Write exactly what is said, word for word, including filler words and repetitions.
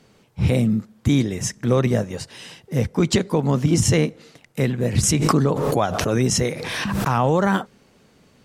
Gentiles, gloria a Dios. Escuche cómo dice el versículo cuatro. Dice, ahora